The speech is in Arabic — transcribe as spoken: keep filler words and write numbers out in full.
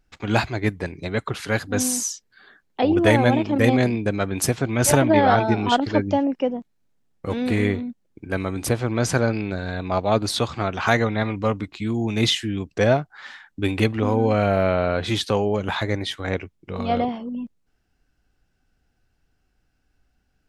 من اللحمة جدا، يعني باكل فراخ مم. بس. ايوه وانا ودايما دايما كمان. لما بنسافر في مثلا واحده بيبقى عندي المشكلة اعرفها دي. بتعمل كده. اوكي. امم. لما بنسافر مثلا آه، مع بعض السخنة ولا حاجة ونعمل باربيكيو ونشوي وبتاع، بنجيب له هو امم. شيش طاووق ولا حاجة نشويها له اللي يا هو. لهوي.